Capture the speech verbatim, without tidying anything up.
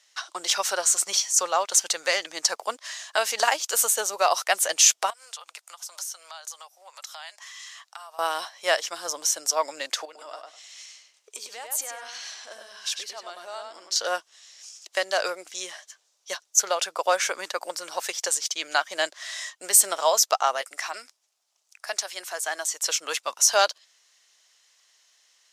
Und ich hoffe, dass es nicht so laut ist mit den Wellen im Hintergrund. Aber vielleicht ist es ja sogar auch ganz entspannt und gibt noch so ein bisschen mal so eine Ruhe mit rein. Aber ja, ich mache so ein bisschen Sorgen um den Ton. Aber ich werde es ja äh, später mal hören. Und äh, wenn da irgendwie ja, zu laute Geräusche im Hintergrund sind, hoffe ich, dass ich die im Nachhinein ein bisschen rausbearbeiten kann. Könnte auf jeden Fall sein, dass ihr zwischendurch mal was hört.